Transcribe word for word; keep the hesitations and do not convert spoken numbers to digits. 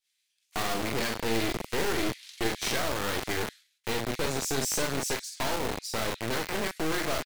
Uh, we have a very good shower right here, and because this is seven six tolerance side, you're not going to have to worry about